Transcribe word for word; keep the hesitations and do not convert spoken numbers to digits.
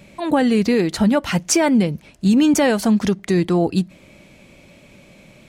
관리를 전혀 받지 않는 이민자 여성 그룹들도 있